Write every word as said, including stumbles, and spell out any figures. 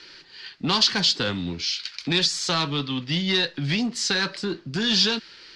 Nós cá estamos, neste sábado, dia vinte e sete de janeiro.